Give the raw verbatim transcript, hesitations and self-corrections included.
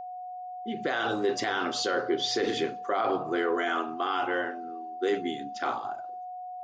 He founded the town of Circumcision, probably around modern Libyan times.